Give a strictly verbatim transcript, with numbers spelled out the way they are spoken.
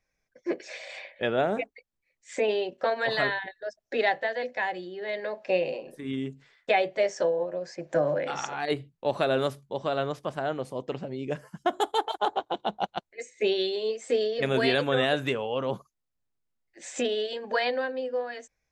¿verdad? Sí, como en la, Ojalá, los piratas del Caribe, ¿no? Que, sí. que hay tesoros y todo eso. Ay, ojalá nos, ojalá nos pasara a nosotros, amiga, Sí, sí, que nos dieran bueno, monedas de oro. sí, bueno, amigo,